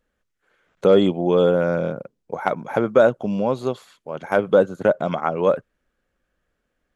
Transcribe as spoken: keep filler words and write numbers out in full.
طيب و... وحابب بقى تكون موظف ولا حابب بقى تترقى مع الوقت؟